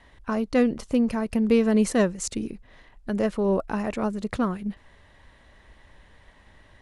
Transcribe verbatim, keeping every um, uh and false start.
I don't think I can be of any service to you, and therefore I had rather decline."